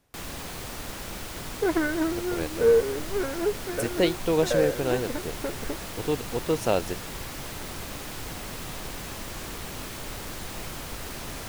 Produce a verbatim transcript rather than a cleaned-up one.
絶対一頭貸しがよくない？だって音、音さ、絶